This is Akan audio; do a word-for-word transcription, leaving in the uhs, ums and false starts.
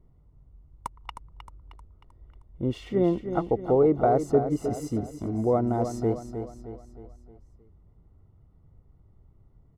Nhwiren akɔkɔɔ ebaasa bi sisi mboɔ no ase.